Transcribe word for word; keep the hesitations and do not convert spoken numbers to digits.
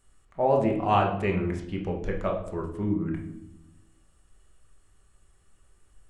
all the odd things people pick up for food.